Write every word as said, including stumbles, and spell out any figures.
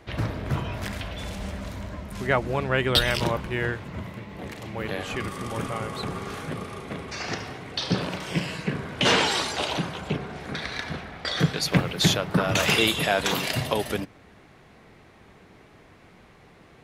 We got one regular ammo up here. I'm waiting yeah. to shoot a few more times. Just wanted to shut that. I hate having open